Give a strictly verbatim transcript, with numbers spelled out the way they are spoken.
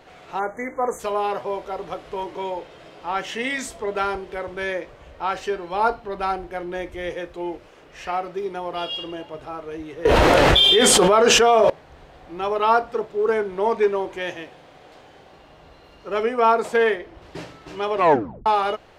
हाथी पर सवार होकर भक्तों को आशीष प्रदान करने, आशीर्वाद प्रदान करने के हेतु शारदीय नवरात्र में पधार रही है। इस वर्ष नवरात्र पूरे नौ दिनों के हैं। रविवार से नवरात्र